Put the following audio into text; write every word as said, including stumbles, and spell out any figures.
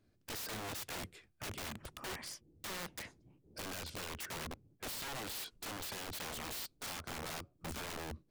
the same mistake again. Of course. Back. And that's very true. As soon as Tim Sanchez was talking about voting